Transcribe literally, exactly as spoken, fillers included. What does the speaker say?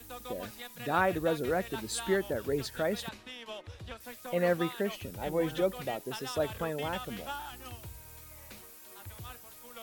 okay, died, resurrected, the Spirit that raised Christ in every Christian. I've always joked about this. It's like playing whack-a-mole.